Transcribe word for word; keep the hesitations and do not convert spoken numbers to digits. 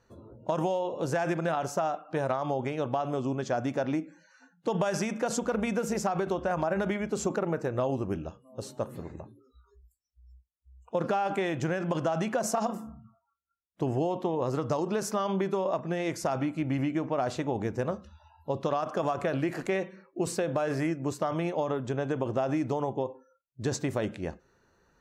और वो ज़ैद इब्न हारिसा पे हराम हो गई और बाद में हुजूर ने शादी कर ली। तो बायजीद का शुक्र भी इधर से साबित होता है, हमारे नबी भी तो शुक्र में थे, नाऊज़ बिल्लाह, अस्तगफिरुल्लाह। और कहा कि जुनैद बगदादी का साहब, तो वो तो हजरत दाऊद अलैहिस्सलाम भी तो अपने एक साहबी की बीवी के ऊपर आशिक हो गए थे ना, और तौरात का वाक़या लिख के उससे बायजीद बुस्तामी और जुनैद बगदादी दोनों को जस्टिफाई किया।